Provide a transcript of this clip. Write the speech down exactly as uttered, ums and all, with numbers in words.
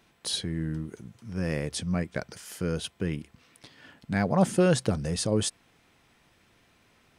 to there to make that the first beat. Now when I first done this, I was